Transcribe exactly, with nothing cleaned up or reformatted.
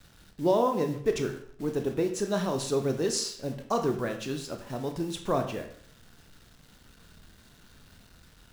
Long and bitter were the debates in the House over this and other branches of Hamilton's project.